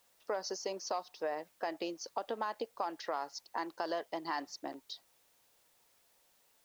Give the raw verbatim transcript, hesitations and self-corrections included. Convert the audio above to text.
Processing software contains automatic contrast and color enhancement.